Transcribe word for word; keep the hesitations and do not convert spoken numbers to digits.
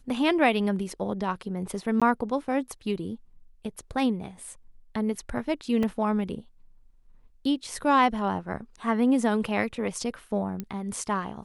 The handwriting of these old documents is remarkable for its beauty, its plainness, and its perfect uniformity. Each scribe, however, having his own characteristic form and style.